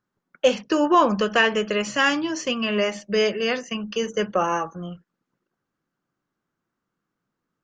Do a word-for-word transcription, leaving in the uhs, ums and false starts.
Estuvo un total de tres años en el Les Beliers en Quai de Beaune.